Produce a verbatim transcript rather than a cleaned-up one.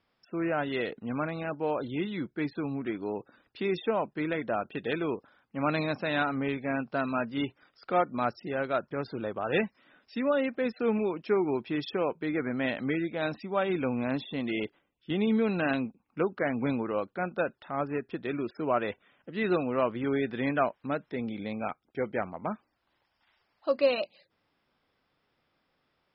အစိုးရရဲ့မြန်မာနိုင်ငံအပေါ်အရေးယူပိတ်ဆို့မှုတွေကိုဖြေလျှော့ပေးလိုက်တာဖြစ်တယ်လို့မြန်မာနိုင်ငံဆိုင်ရာအမေရိကန်သံအမတ်ကြီး Scot Marciel ကပြောဆိုလိုက်ပါတယ်။ စီးပွားရေးပိတ်ဆို့မှုအချို့ကိုဖြေလျှော့ပေးခဲ့ပေမဲ့အမေရိကန်စီးပွားရေးလုပ်ငန်းရှင်တွေရင်းနှီးမြှုပ်နှံလုပ်ကိုင်ခွင့်ကိုတော့ကန့်သတ်ထားဆဲဖြစ်တယ်လို့ဆိုပါတယ်။ အပြည့်အစုံကိုတော့ ဗွီအိုအေသတင်းထောက်မသိင်္ဂီလင်းကပြောပြမှာပါ။ ဟုတ်ကဲ့